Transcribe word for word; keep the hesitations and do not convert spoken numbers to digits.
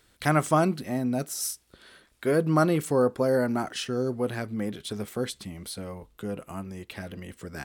kind of fun, and that's good money for a player I'm not sure would have made it to the first team. So good on the academy for that.